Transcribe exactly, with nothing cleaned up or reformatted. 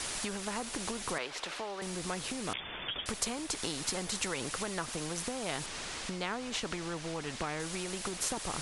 You have had the good grace to fall in with my humour. Pretend to eat and to drink when nothing was there. Now you shall be rewarded by a really good supper.